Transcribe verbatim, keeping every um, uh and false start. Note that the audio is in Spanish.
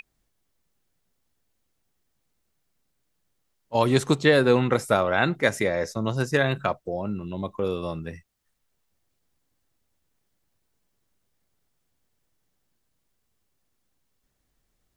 O yo escuché de un restaurante que hacía eso, no sé si era en Japón o no me acuerdo dónde.